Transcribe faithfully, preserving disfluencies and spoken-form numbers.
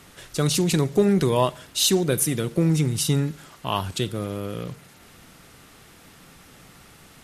将修行的功德修在自己的恭敬心啊，这个